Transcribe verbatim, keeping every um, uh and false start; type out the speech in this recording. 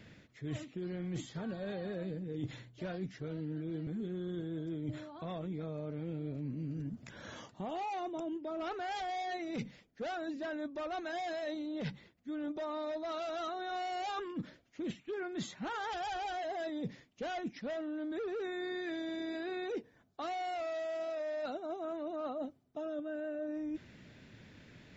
Küstürüm ey gel könlümü ayarım. Aman balam ey, güzel balam ey, gül balam. Küstürüm ey gel könlümü ayarım.